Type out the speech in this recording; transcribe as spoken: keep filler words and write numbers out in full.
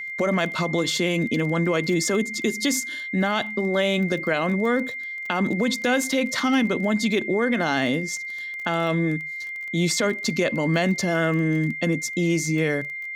What am I publishing? You know, when do I do? So it's it's just not laying the groundwork, um, which does take time. But once you get organized, um, you start to get momentum, and it's easier